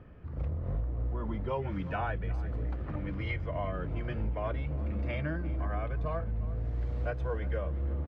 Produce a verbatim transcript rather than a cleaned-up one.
where we go when we die, basically. When we leave our human body container, our avatar, that's where we go.